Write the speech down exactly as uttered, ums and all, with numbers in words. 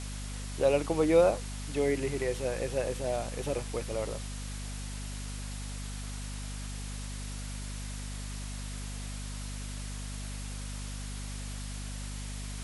De hablar como Yoda, yo elegiría esa, esa, esa, esa respuesta, la verdad.